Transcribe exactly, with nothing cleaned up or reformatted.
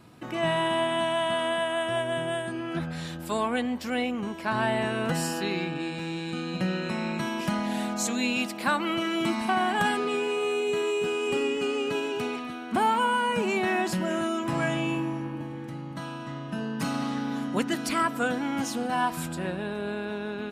Again, for in drink I'll seek sweet company. My ears will ring with the tavern's laughter.